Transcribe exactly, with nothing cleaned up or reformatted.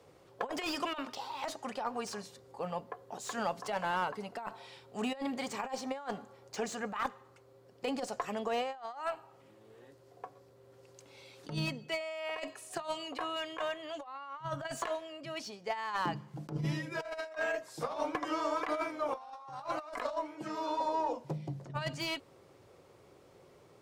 언제 이것만 계속 그렇게 하고 있을 건 없, 수는 없잖아. 그러니까 우리 위원님들이 잘하시면 절수를 막 땡겨서 가는 거예요. 이댁 성주는 와가 성주 시작. 이댁 성주는 와가 성주. 저 집